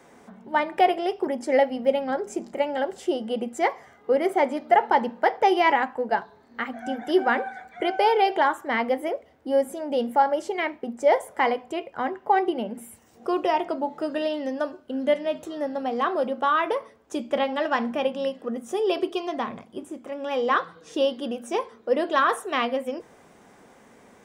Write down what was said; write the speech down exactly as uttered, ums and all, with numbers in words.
വൻകരകളെക്കുറിച്ചുള്ള വിവരങ്ങളും ചിത്രങ്ങളും ശേഖരിച്ച് ഒരു സചിത്ര പതിപ്പ് തയ്യാറാക്കുക. Activity one. Prepare a class magazine using the information and pictures collected on continents. കൂട്ടുകാർക്ക് ബുക്കുകളിൽ നിന്നും ഇൻ്റർനെറ്റിൽ നിന്നുമെല്ലാം ഒരുപാട് ചിത്രങ്ങൾ വൻകരകളെക്കുറിച്ച് ലഭിക്കുന്നതാണ്. ഈ ചിത്രങ്ങളെല്ലാം ശേഖരിച്ച് ഒരു ക്ലാസ് മാഗസിൻ